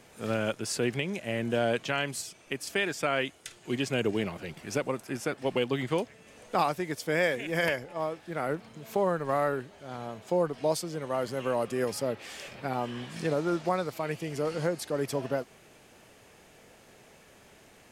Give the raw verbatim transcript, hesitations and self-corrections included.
uh, this evening. And, uh, James, it's fair to say we just need a win, I think. Is that what, it, is that what we're looking for? No, I think it's fair, yeah. Uh, you know, four in a row, uh, four losses in a row is never ideal. So, um, you know, the, one of the funny things, I heard Scotty talk about